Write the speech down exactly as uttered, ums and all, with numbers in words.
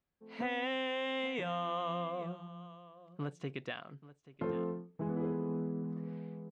Hey y'all. Let's take it down. Let's take it down.